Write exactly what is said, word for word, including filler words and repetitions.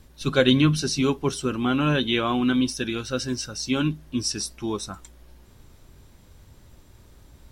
Su cariño obsesivo por su hermano la lleva a una misteriosa sensación incestuosa.